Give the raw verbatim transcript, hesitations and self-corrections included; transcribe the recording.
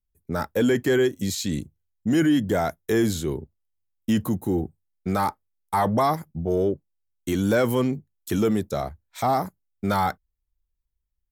na elekere isii, mmiri ga-ezo. Ikuku na-agba bụ eleven kilomita. Ha na